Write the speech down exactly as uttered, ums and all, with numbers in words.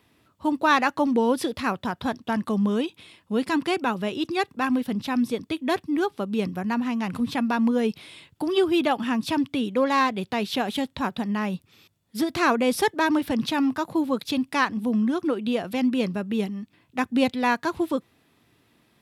hôm qua đã công bố dự thảo thỏa thuận toàn cầu mới với cam kết bảo vệ ít nhất ba mươi phần trăm diện tích đất, nước và biển vào năm hai không ba mươi, cũng như huy động hàng trăm tỷ đô la để tài trợ cho thỏa thuận này. Dự thảo đề xuất ba mươi phần trăm các khu vực trên cạn vùng nước nội địa ven biển và biển, đặc biệt là các khu vực